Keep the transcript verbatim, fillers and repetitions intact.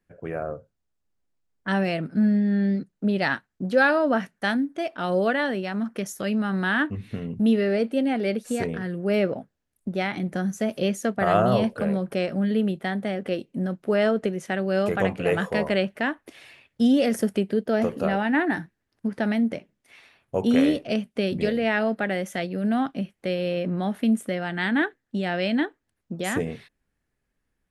Cuidado. A ver, mm, mira, yo hago bastante ahora, digamos que soy mamá, Ujú. mi bebé tiene alergia Sí. al huevo, ¿ya? Entonces eso para Ah, mí es ok. como que un limitante de, ok, no puedo utilizar huevo Qué para que la masca complejo. crezca y el sustituto es la Total. banana, justamente. Ok. Y este, yo le Bien. hago para desayuno este, muffins de banana y avena, ¿ya? Sí.